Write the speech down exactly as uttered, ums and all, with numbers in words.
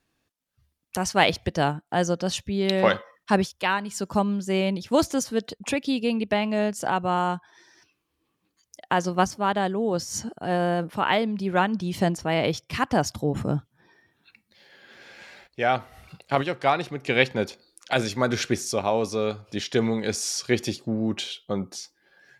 das war echt bitter. Also das Spiel habe ich gar nicht so kommen sehen. Ich wusste, es wird tricky gegen die Bengals, aber also was war da los? Äh, vor allem die Run-Defense war ja echt Katastrophe. Ja, habe ich auch gar nicht mit gerechnet. Also ich meine, du spielst zu Hause, die Stimmung ist richtig gut und